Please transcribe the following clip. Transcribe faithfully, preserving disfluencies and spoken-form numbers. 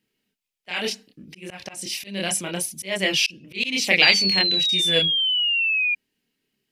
dadurch, wie gesagt, dass ich finde, dass man das sehr, sehr wenig vergleichen kann durch diese